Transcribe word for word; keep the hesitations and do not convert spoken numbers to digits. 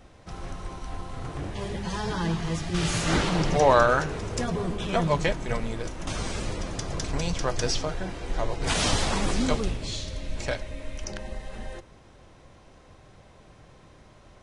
An ally has been slain. Or... Nope, okay, we don't need it. Can we interrupt this fucker? Probably. Nope. Okay.